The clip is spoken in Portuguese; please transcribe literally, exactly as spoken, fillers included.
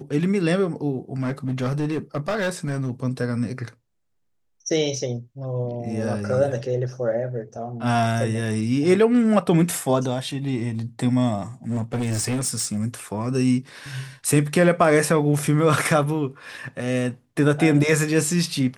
Ele me lembra, o, o Michael B. Jordan, ele aparece, né, no Pantera Negra. Sim, sim. No E aí, Wakanda, aquele Forever e tal, né? ai, Também. aí, ele é um ator muito foda, eu acho ele, ele tem uma, uma presença, assim, muito foda, e Uhum. sempre que ele aparece em algum filme eu acabo é, tendo a Ah, tendência de assistir,